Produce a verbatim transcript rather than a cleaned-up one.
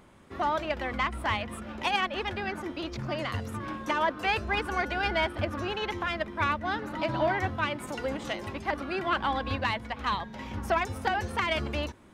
quality of their nest sites, and even doing some beach cleanups. Now, a big reason we're doing this is we need to find the problems in order to find solutions, because we want all of you guys to help. So I'm so excited to be